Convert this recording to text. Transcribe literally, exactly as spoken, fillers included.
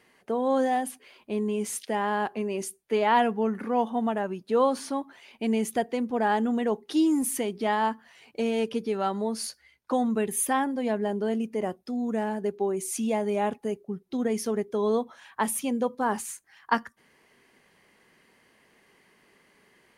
todas en esta, en este árbol rojo maravilloso, en esta temporada número quince ya eh, que llevamos conversando y hablando de literatura, de poesía, de arte, de cultura y sobre todo haciendo paz,